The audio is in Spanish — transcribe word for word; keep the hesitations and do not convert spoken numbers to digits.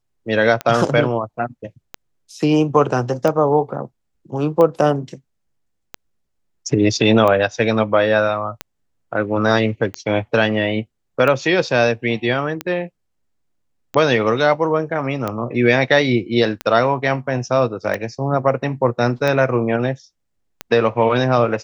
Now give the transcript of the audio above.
Mira que estaba enfermo bastante. Sí, importante el tapaboca, muy importante. Sí, sí, no vaya a ser que nos vaya a dar alguna infección extraña ahí. Pero sí, o sea, definitivamente, bueno, yo creo que va por buen camino, ¿no? Y ven acá y, y el trago que han pensado, tú sabes que eso es una parte importante de las reuniones de los jóvenes adolescentes.